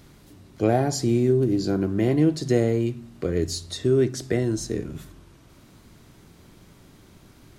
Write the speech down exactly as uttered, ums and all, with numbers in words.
Glass eel is on the menu today, but it's too expensive.